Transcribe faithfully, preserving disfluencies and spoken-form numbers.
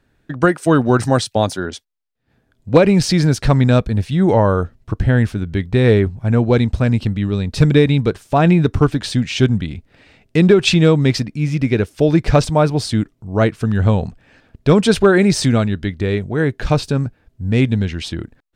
Quick break for a word from our sponsors. Wedding season is coming up, and if you are preparing for the big day, I know wedding planning can be really intimidating, but finding the perfect suit shouldn't be. Indochino makes it easy to get a fully customizable suit right from your home. Don't just wear any suit on your big day, wear a custom made-to-measure suit.